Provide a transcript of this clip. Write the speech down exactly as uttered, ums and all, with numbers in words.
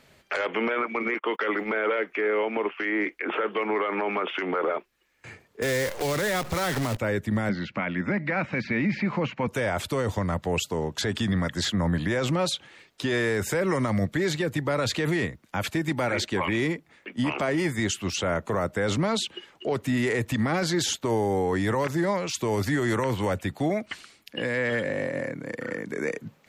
Αγαπημένο μου Νίκο, καλημέρα και όμορφη σαν τον ουρανό μας σήμερα. Ε, ωραία πράγματα ετοιμάζεις πάλι. Δεν κάθεσαι ήσυχος ποτέ. Αυτό έχω να πω στο ξεκίνημα της συνομιλίας μας. Και θέλω να μου πεις για την Παρασκευή. Αυτή την Παρασκευή είπα ήδη στους ακροατές μας ότι ετοιμάζεις στο Ηρώδειο, στο Οδείο Ηρώδου Αττικού, ε, ε, ε,